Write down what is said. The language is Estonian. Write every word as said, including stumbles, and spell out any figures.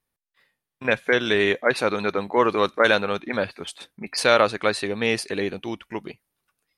N F L-i asjatundjad on korduvalt väljendanud imestust, miks säärase klassiga mees ei leidnud uut klubi.